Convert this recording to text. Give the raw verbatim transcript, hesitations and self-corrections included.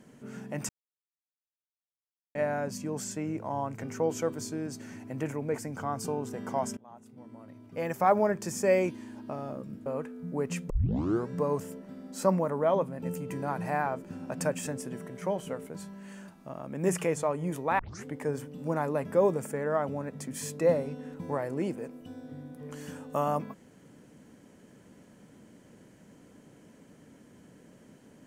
And as you'll see on control surfaces and digital mixing consoles, they cost lots more money. And if I wanted to say um, which are both somewhat irrelevant if you do not have a touch-sensitive control surface. Um, in this case, I'll use latch because when I let go of the fader, I want it to stay where I leave it. Um,